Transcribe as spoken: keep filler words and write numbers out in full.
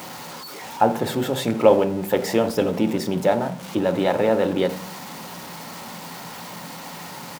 Altres usos inclouen infeccions de l'otitis mitjana i la diarrea del Viet.